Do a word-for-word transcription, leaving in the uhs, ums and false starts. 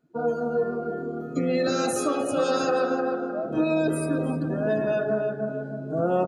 Et la senteur de son cœur.